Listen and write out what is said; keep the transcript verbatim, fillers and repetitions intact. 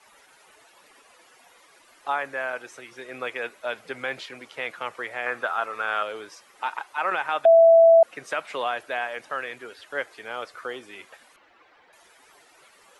I know, just like in like a, a dimension we can't comprehend. I don't know. It was. I I don't know how they conceptualize that and turn it into a script. You know, it's crazy.